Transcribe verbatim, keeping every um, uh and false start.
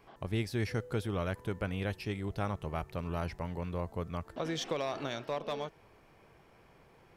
A végzősök közül a legtöbben érettségi után a továbbtanulásban gondolkodnak. Az iskola nagyon tartalmas.